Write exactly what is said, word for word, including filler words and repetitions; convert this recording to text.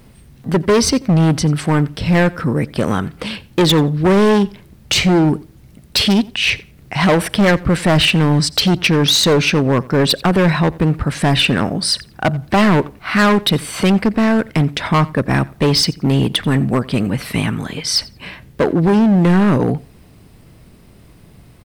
The Basic Needs Informed Care Curriculum is a way to teach healthcare professionals, teachers, social workers, other helping professionals about how to think about and talk about basic needs when working with families. But we know